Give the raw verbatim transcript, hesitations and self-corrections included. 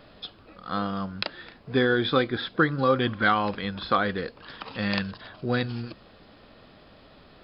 um, there's like a spring-loaded valve inside it, and when